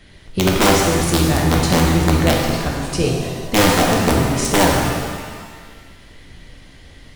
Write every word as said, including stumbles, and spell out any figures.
He requested the receiver and returned with neglected cup of tea. There was that would be stirred.